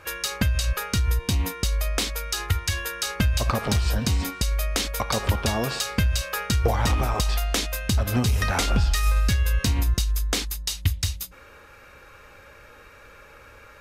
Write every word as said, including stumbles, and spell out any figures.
A couple of cents, a couple of dollars, or how about a million dollars?